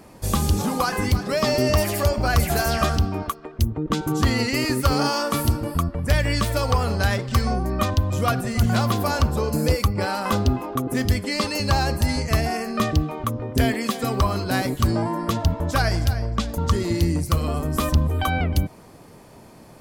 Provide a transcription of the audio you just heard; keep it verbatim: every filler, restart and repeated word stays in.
You are the great provider, Jesus. There is someone like you. You are the Alpha and Omega, the beginning and the end. There is someone like you, Chai, Jesus.